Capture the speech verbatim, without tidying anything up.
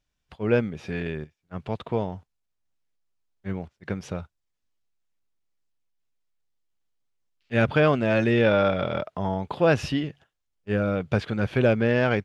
Problème, mais c'est n'importe quoi, hein. Mais bon, c'est comme ça. Et après, on est allé euh, en Croatie, et, euh, parce qu'on a fait la mer et